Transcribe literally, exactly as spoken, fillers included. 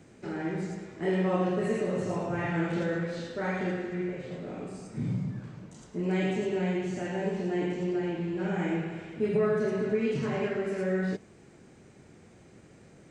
times and involved a physical assault by Hunter, which fractured three facial bones. In nineteen ninety-seven to nineteen ninety-nine, he worked in three tiger reserves